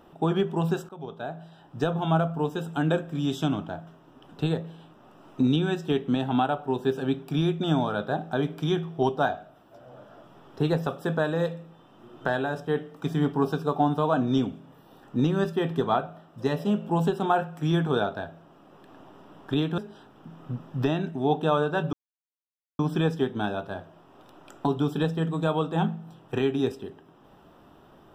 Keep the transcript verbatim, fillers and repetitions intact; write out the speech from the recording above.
कोई भी प्रोसेस कब होता है? जब हमारा प्रोसेस अंडर क्रिएशन होता है, ठीक है। न्यू स्टेट में हमारा प्रोसेस अभी क्रिएट नहीं हो रहा है, अभी क्रिएट होता है, ठीक है। सबसे पहले पहला स्टेट किसी भी प्रोसेस का कौन सा होगा? न्यू। न्यू स्टेट के बाद जैसे ही प्रोसेस हमारा क्रिएट हो जाता है, क्रिएट हो देन वो क्या हो जाता है? दूसरे स्टेट में आ जाता है। उस दूसरे स्टेट को क्या बोलते हैं हम? Ready state.